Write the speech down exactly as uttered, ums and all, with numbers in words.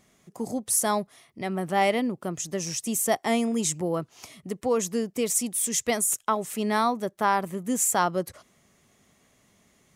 corrupção na Madeira, no Campos da Justiça, em Lisboa. Depois de ter sido suspenso ao final da tarde de sábado,